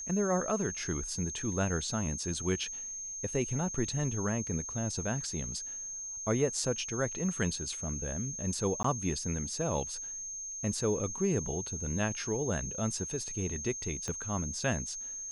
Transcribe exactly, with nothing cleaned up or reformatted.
And there are other truths in the two latter sciences which, if they cannot pretend to rank in the class of axioms, are yet such direct inferences from them, and so obvious in themselves, and so agreeable to the natural and unsophisticated dictates of common sense,